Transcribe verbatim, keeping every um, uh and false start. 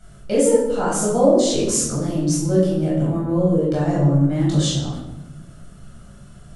Is it possible?" she exclaims, looking at the Ormolu dial on the mantel-shelf.